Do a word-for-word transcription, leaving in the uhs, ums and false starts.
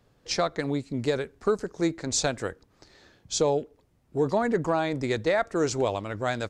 chuck and we can get it perfectly concentric. So we're going to grind the adapter as well. I'm going to grind the